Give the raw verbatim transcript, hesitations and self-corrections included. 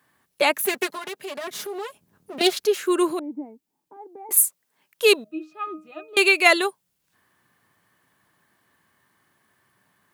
ট্যাক্সিতে করে ফেরার সময় বৃষ্টি শুরু হয়ে যায়, আর ব্যাস, কি বিশাল জ্যাম লেগে গেল!